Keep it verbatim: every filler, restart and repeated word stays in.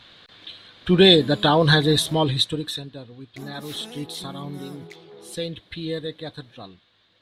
Today the town has a small historic centre with narrow streets surrounding Saint Pierre Cathedral.